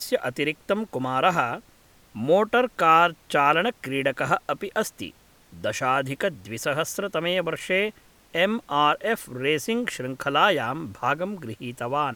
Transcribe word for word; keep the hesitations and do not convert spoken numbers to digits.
तस्य अतिरिक्तं कुमारः मोटर्कार्चालनक्रीडकः अपि अस्ति, दशाधिकद्विसहस्रतमे वर्षे एम् आर् एफ़् रेसिङ्ग् शृङ्खलायां भागं गृहीतवान्।